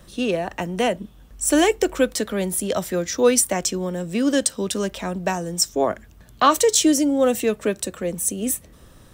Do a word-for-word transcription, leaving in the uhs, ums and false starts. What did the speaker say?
here and then. Select the cryptocurrency of your choice that you want to view the total account balance for. After choosing one of your cryptocurrencies,